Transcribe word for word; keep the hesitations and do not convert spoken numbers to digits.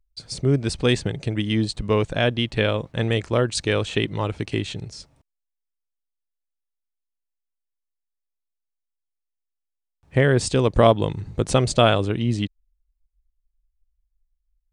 Smooth displacement can be used to both add detail and make large-scale shape modifications. Hair is still a problem, but some styles are easy.